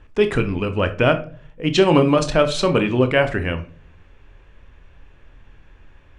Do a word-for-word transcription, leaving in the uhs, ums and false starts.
They couldn't live like that. A gentleman must have somebody to look after him.